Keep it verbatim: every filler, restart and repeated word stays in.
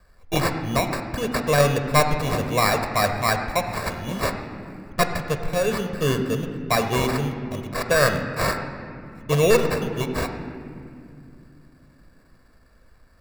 is not to explain the properties of light by hypotheses, but to propose and prove them by reason and experiments, in order to which